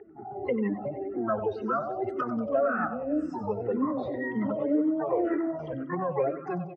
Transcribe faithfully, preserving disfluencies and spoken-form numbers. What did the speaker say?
en la obesidad está limitada a cincuenta y dos kilos. En el primer momento